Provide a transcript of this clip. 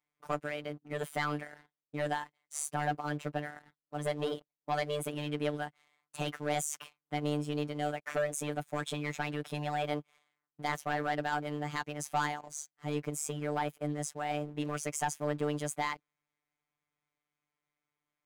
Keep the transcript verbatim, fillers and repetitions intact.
Incorporated. You're the founder. You're the startup entrepreneur. What does that mean? Well, that means that you need to be able to take risk. That means you need to know the currency of the fortune you're trying to accumulate, and that's what I write about in the Happiness Files. How you can see your life in this way and be more successful in doing just that.